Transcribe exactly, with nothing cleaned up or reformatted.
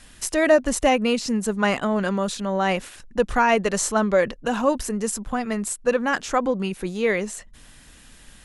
stirred up the stagnations of my own emotional life, the pride that has slumbered, the hopes and disappointments that have not troubled me for years.